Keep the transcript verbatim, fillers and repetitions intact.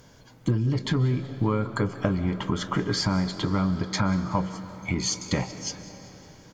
The literary work of Eliot was criticised around the time of his death.